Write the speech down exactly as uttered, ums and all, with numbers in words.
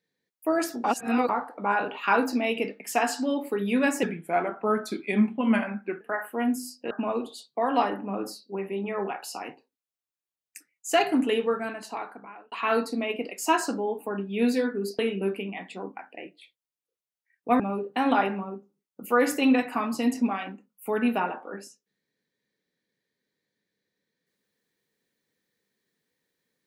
First, we're going to talk about how to make it accessible for you as a developer to implement the preference modes or light modes within your website. Secondly, we're going to talk about how to make it accessible for the user who's looking at your web page. When mode and light mode, the first thing that comes into mind for developers